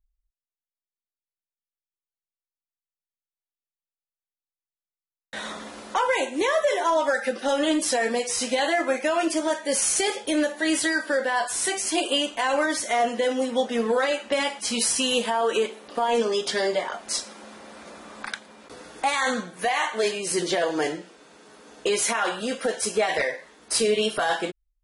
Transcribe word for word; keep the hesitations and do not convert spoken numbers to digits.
Alright, now that all of our components are mixed together, we're going to let this sit in the freezer for about six to eight hours, and then we will be right back to see how it finally turned out. And that, ladies and gentlemen, is how you put together Tutti fucking